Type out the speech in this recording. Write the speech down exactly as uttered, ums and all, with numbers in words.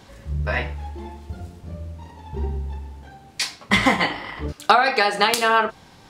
Bye. Alright guys, now you know how to